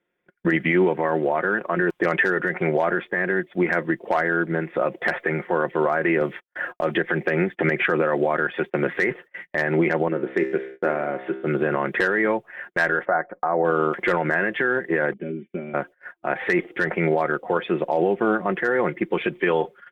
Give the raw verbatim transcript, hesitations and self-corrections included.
review of our water. Under the Ontario Drinking Water Standards, we have requirements of testing for a variety of, of different things to make sure that our water system is safe. And we have one of the safest uh, systems in Ontario. Matter of fact, our general manager uh, does uh, uh, safe drinking water courses all over Ontario, and people should feel